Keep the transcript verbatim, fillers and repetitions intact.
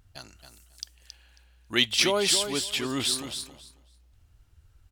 Rejoice with Jerusalem,